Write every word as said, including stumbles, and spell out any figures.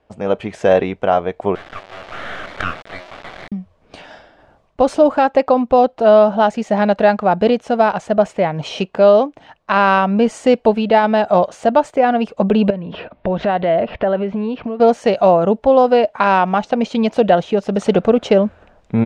z nejlepších sérií právě kvůli. Posloucháte Kompot, hlásí se Hana Trojanková-Biricová a Sebastian Šikl a my si povídáme o Sebastianových oblíbených pořadech televizních. Mluvil jsi o Rupulovi a máš tam ještě něco dalšího, co by si doporučil?